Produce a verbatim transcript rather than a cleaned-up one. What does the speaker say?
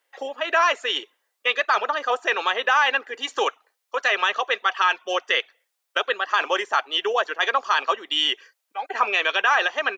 พูดให้ได้สิไงก็ตามก็ต้องให้เขาเซ็นออกมาให้ได้นั่นคือที่สุดเข้าใจไหมเขาเป็นประธานโปรเจกต์แล้วเป็นประธานบริษัทนี้ด้วยสุดท้ายก็ต้องผ่านเขาอยู่ดีน้องไปทำไงมันก็ได้แล้วให้มัน